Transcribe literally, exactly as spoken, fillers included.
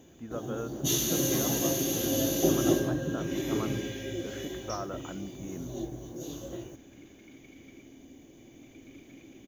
dieser Welt passieren was. Kann man das verändern? Kann man Schicksale angehen?